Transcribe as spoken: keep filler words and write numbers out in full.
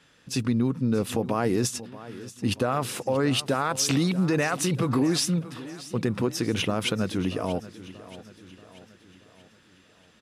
Minuten vorbei ist. Ich darf euch Darts-Liebenden herzlich begrüßen und den putzigen Schlafstein natürlich auch.